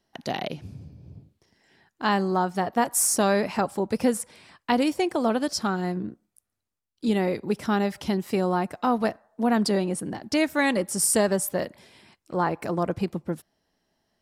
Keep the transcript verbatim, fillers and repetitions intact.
day. I love that. That's so helpful, because I do think a lot of the time, you know, we kind of can feel like, oh, what, what I'm doing isn't that different. It's a service that like a lot of people provide.